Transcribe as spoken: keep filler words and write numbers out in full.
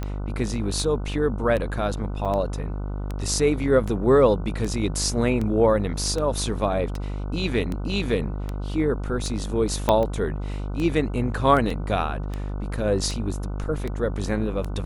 because he was so purebred a cosmopolitan, the savior of the world because he had slain war and himself survived, even, even, here Percy's voice faltered, even incarnate God, because he was the perfect representative of divine